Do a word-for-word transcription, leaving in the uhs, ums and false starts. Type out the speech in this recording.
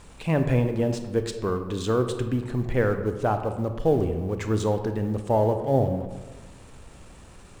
campaign against Vicksburg deserves to be compared with that of Napoleon, which resulted in the fall of Ulm.